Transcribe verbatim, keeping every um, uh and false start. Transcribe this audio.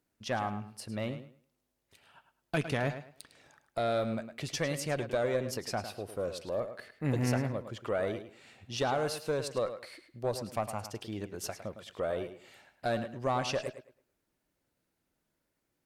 Jan to me. Okay. Um, because Trinity had a very unsuccessful first look, mm-hmm. but the second look was great. Jara's first look wasn't fantastic either, but the second look was great. And Raja